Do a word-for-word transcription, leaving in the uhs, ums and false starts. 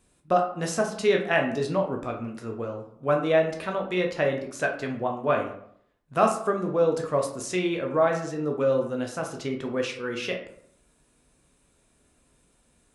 But necessity of end is not repugnant to the will, when the end cannot be attained except in one way. Thus from the will to cross the sea arises in the will the necessity to wish for a ship.